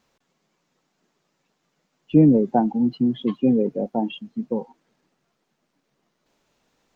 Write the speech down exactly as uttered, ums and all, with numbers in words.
军委办公厅是军委的办事机构。